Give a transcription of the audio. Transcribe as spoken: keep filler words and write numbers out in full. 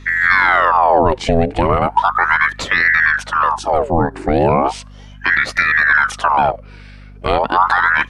What you would get at a permanent of tuning instruments of root fears, understanding an instrument, and encoding it